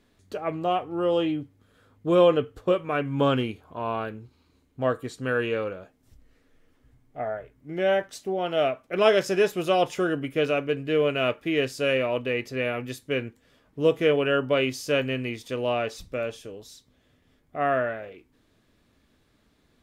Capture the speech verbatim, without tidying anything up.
I'm not really willing to put my money on Marcus Mariota. All right, next one up. And like I said, this was all triggered because I've been doing a P S A all day today. I've just been looking at what everybody's sending in these July specials. All right.